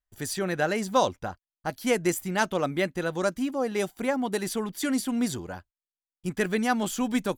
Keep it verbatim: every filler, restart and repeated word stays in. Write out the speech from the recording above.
Professione da lei svolta. A chi è destinato l'ambiente lavorativo e le offriamo delle soluzioni su misura. Interveniamo subito